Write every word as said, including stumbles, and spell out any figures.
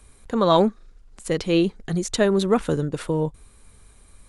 "Come along," said he, and his tone was rougher than before.